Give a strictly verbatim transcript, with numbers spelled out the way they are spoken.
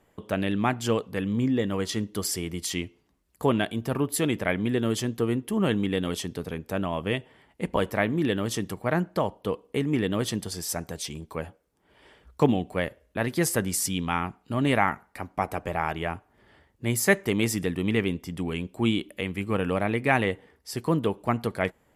nel maggio del millenovecentosedici, con interruzioni tra il millenovecentoventuno e il millenovecentotrentanove e poi tra il millenovecentoquarantotto e il millenovecentosessantacinque. Comunque, la richiesta di Sima non era campata per aria. Nei sette mesi del duemilaventidue in cui è in vigore l'ora legale, secondo quanto calcolato